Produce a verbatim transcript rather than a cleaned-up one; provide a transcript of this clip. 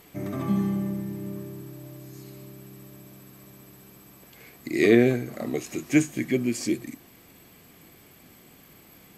Yeah, I'm a statistic of the city.